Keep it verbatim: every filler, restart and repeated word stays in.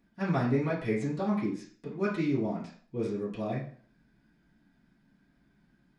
"I'm minding my pigs and donkeys, but what do you want?" was the reply.